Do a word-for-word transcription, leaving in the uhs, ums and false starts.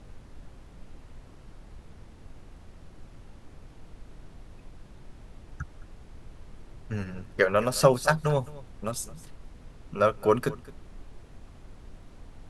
Ừm, kiểu nó nó sâu sắc, đúng không? Nó s nó cuốn cực.